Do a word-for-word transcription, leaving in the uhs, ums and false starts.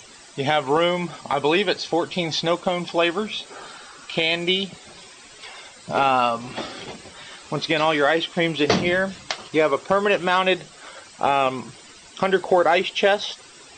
You have room, I believe it's fourteen snow cone flavors, candy. Um, once again, all your ice creams in here. You have a permanent mounted um, one hundred quart ice chest.